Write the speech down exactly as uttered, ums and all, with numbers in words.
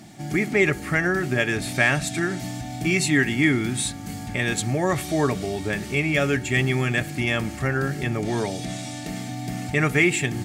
We've made a printer that is faster, easier to use, and is more affordable than any other genuine F D M printer in the world. Innovation